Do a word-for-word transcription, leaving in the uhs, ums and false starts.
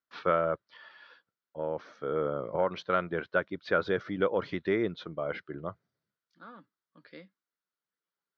äh, auf, äh, Hornstrand, da gibt's ja sehr viele Orchideen zum Beispiel, ne? Ah, okay.